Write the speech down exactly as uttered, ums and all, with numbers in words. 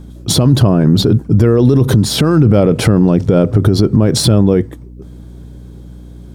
sometimes it, they're a little concerned about a term like that because it might sound like